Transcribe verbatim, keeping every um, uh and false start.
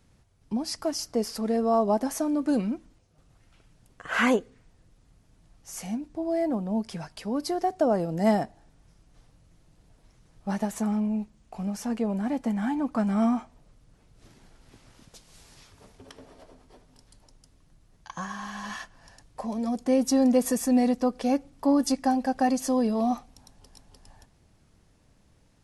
もしかしてそれは和田さんの分？はい。先方への納期は今日中だったわよね。和田さん、この作業慣れてないのかな。ああ、この手順で進めると結構時間かかりそうよ。